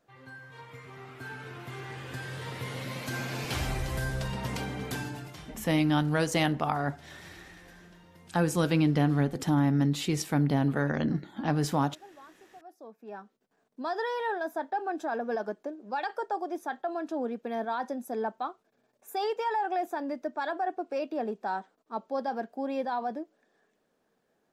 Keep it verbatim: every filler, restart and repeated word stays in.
Thing on Roseanne Barr. I was living in Denver at the time, and she's from Denver, and I was watching. Sophia. மதுரையில் உள்ள சட்டமன்ற அலுவலகத்தில் வடக்கு தொகுதி சட்டமன்ற உறுப்பினர் ராஜன் செல்லப்பா செய்தியாளர்களை சந்தித்து பரபரப்பு பேட்டி அளித்தார். அப்போது அவர் கூறியதாவது,